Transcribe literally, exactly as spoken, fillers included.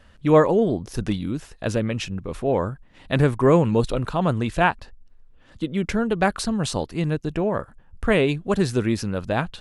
"You are old," said the youth, as I mentioned before, "and have grown most uncommonly fat. Yet you turned a back somersault in at the door. Pray, what is the reason of that?"